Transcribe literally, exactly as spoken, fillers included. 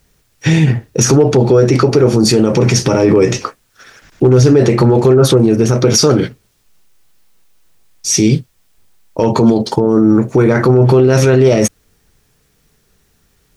Es como poco ético, pero funciona porque es para algo ético. Uno se mete como con los sueños de esa persona, ¿sí? O como con, juega como con las realidades